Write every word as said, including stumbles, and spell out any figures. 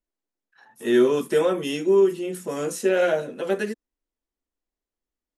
Eu tenho um amigo de infância, na verdade,